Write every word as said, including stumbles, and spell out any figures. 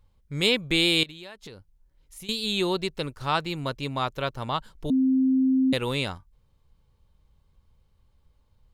में बे एरिया च सीईओ दी तनखाही दी मती मात्तरा थमां पु रोहें आं।